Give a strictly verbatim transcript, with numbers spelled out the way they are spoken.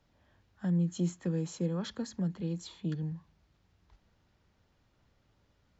аметистовая сережка смотреть фильм